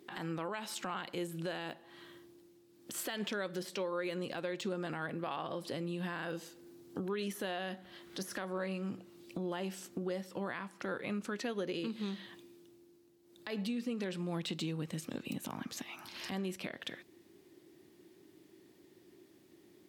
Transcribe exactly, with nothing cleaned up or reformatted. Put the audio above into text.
and the restaurant is the center of the story, and the other two women are involved. And you have Risa discovering life with or after infertility. Mm-hmm. I do think there's more to do with this movie, is all I'm saying, and these characters.